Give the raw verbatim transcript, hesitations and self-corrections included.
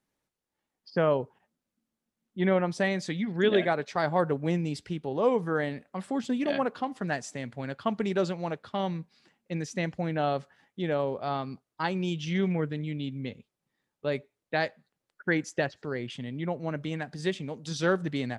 So, you know what I'm saying? So you really yeah. got to try hard to win these people over. And unfortunately, you don't yeah. want to come from that standpoint. A company doesn't want to come in the standpoint of, you know, um, I need you more than you need me. Like that creates desperation, and you don't want to be in that position. You don't deserve to be in that